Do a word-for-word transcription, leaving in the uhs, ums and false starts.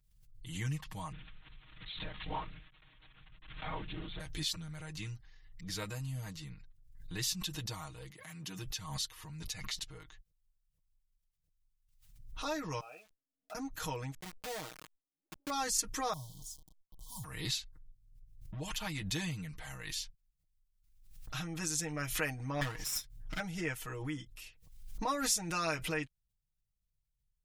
Unit one. Step one. Запись номер один к заданию один. Listen to the dialogue and do the task from the textbook. Hi, Roy. I'm calling from Paris. Surprise, surprise. Paris? What are you doing in Paris? I'm visiting my friend Morris. I'm here for a week. Morris and I played